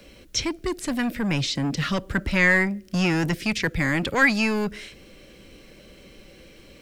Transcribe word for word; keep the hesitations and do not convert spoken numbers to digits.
tidbits of information to help prepare you, the future parent, or you